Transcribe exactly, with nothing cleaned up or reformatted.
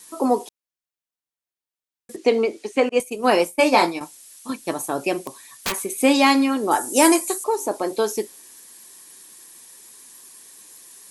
como empecé el diecinueve, seis años. ¡Ay, que ha pasado tiempo! Hace seis años no habían estas cosas, pues entonces